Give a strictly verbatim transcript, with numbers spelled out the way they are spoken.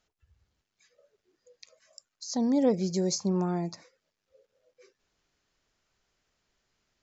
самира видео снимает